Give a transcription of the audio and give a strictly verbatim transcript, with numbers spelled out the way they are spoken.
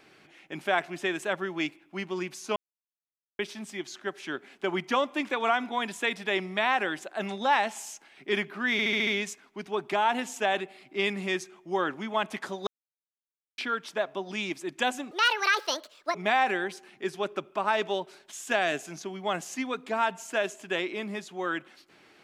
In fact, we say this every week, we believe so much in the sufficiency of Scripture that we don't think that what I'm going to say today matters unless it agrees with what God has said in His Word. We want to collect a church that believes. It doesn't matter what I think. What matters is what the Bible says. And so we want to see what God says today in His Word.